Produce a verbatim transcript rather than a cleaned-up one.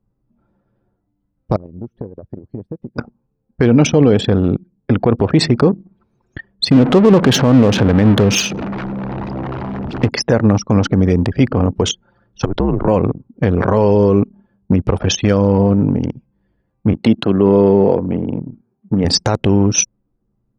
para la industria de la cirugía estética. Pero no solo es el, el cuerpo físico, sino todo lo que son los elementos externos con los que me identifico, ¿no? Pues sobre todo el rol, el rol, mi profesión, mi, mi título, mi mi estatus,